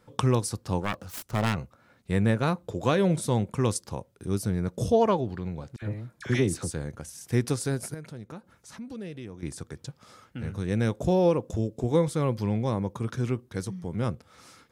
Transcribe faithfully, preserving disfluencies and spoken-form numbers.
클러스터가 스타랑 얘네가 고가용성 클러스터, 이것은 얘네 코어라고 부르는 것 같아요. 네. 그게 있었어요. 그러니까 데이터 센터니까 삼분의 일이 여기 있었겠죠. 음. 네, 얘네가 코어 고, 고가용성을 부르는 건 아마 그렇게 계속 보면